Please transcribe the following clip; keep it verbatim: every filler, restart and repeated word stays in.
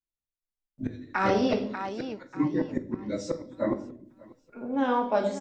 Aí, não, pode